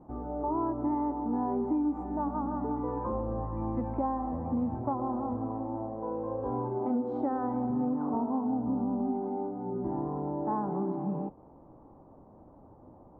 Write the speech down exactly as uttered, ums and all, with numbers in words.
For that rising star to guide me far and shine me home out here.